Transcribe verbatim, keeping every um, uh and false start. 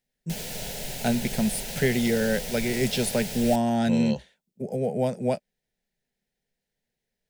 and becomes prettier. Like it's just like one, oh. one, one.